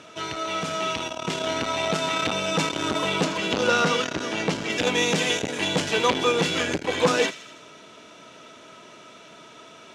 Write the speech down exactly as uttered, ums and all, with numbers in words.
De la rue, de minuit, je n'en peux plus, pourquoi